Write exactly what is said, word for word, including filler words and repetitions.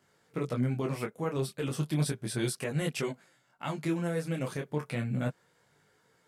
pero también buenos recuerdos en los últimos episodios que han hecho, aunque una vez me enojé porque en una